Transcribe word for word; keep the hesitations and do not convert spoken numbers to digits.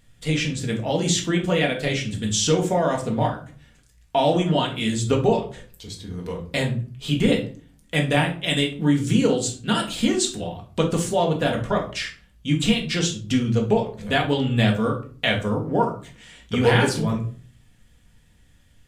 adaptations that have, all these screenplay adaptations have been so far off the mark. All we want is the book. Just do the book. And he did. And that, and it reveals not his flaw, but the flaw with that approach. You can't just do the book. Yeah. That will never, ever work. The you book have is one.